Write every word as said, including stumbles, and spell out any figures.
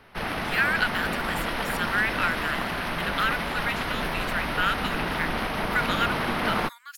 You're about to listen to Summer in Argyle, an Audible original featuring Bob Odenkirk from Audible, the home of